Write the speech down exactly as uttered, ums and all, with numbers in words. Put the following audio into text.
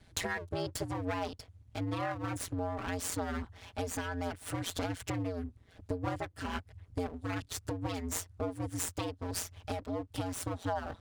turned me to the right, and there once more I saw, as on that first afternoon, the weathercock that watched the winds over the stables at Oldcastle Hall.